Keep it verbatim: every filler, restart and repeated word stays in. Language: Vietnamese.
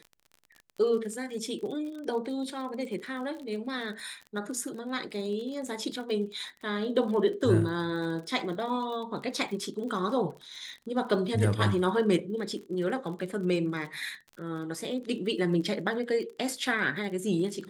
Ừ, thật ra thì chị cũng đầu tư cho vấn đề thể thao đấy, nếu mà nó thực sự mang lại cái giá trị cho mình. Cái đồng hồ điện tử À, mà chạy mà đo khoảng cách chạy thì chị cũng có rồi, nhưng mà cầm theo điện dạ thoại vâng. thì nó hơi mệt. Nhưng mà chị nhớ là có một cái phần mềm mà ờ, nó sẽ định vị là mình chạy bao nhiêu cây extra hay là cái gì nha, chị